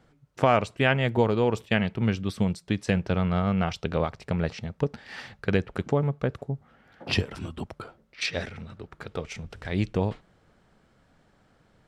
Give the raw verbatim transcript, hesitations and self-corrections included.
Това разстояние е горе-долу разстоянието между Слънцето и центъра на нашата галактика, Млечния път, където какво има, Петко? Черна дупка. Черна дупка, точно така. И то